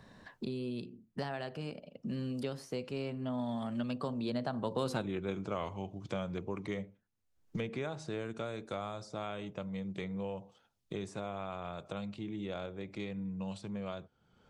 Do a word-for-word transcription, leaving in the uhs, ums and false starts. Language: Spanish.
Y la verdad que mm, yo sé que no, no me conviene tampoco salir del trabajo justamente porque me queda cerca de casa y también tengo esa tranquilidad de que no se me va